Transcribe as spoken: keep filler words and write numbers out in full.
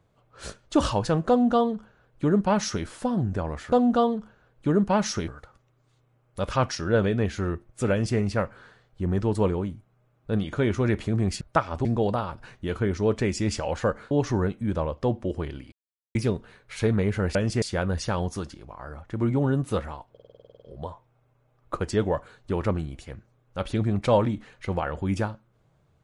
就好像刚刚有人把水放掉了似的，刚刚有人把水的。那他只认为那是自然现象，也没多做留意。那你可以说这萍萍大都够大的，也可以说这些小事多数人遇到了都不会理。毕竟谁没事闲闲的吓唬自己玩啊？这不是庸人自扰吗？可结果有这么一天，那萍萍照例是晚上回家，